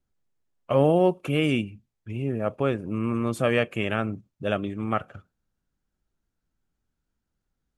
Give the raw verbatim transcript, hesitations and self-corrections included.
Ok, mira, pues no, no sabía que eran de la misma marca.